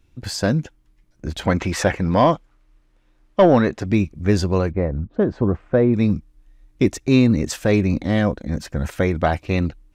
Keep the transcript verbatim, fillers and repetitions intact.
percent, the twenty second mark. I want it to be visible again. So it's sort of fading. It's in, it's fading out, and it's going to fade back in.